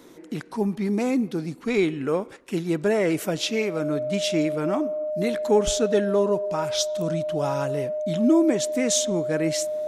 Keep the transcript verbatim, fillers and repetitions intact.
il compimento di quello che gli ebrei facevano e dicevano nel corso del loro pasto rituale. Il nome stesso Eucaristia